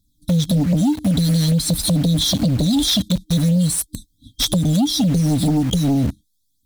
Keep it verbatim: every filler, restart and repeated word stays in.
Между ними удаляемся все дальше и дальше от того места, что раньше было ему домом.